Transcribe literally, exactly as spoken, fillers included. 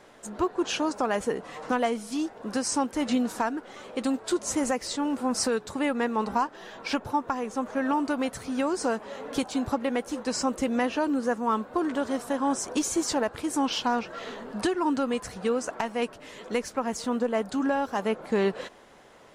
Beaucoup de choses dans la, dans la vie de santé d'une femme et donc toutes ces actions vont se trouver au même endroit. Je prends par exemple l'endométriose qui est une problématique de santé majeure. Nous avons un pôle de référence ici sur la prise en charge de l'endométriose avec l'exploration de la douleur, avec euh,